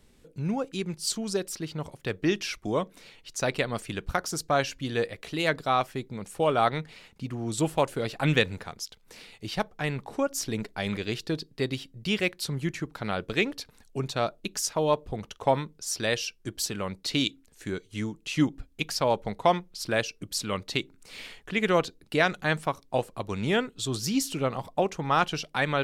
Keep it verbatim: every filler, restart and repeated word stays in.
Nur eben zusätzlich noch auf der Bildspur. Ich zeige ja immer viele Praxisbeispiele, Erklärgrafiken und Vorlagen, die du sofort für euch anwenden kannst. Ich habe einen Kurzlink eingerichtet, der dich direkt zum YouTube-Kanal bringt, unter xhauer punkt com slash yt für YouTube. xhauer punkt com slash yt. Klicke dort gern einfach auf Abonnieren, so siehst du dann auch automatisch einmal